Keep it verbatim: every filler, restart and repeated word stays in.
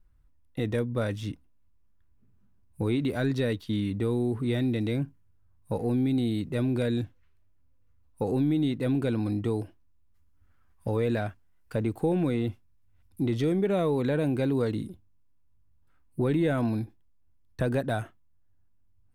e dabbaji. O yiɗi aljaaki dow yannde nden o ummini ɗemgal o ummini ɗemgal mun dow, o wela. Kadi konmoye nde Jomiraawo laaral ngal wari, wariya mun ta gaɗa.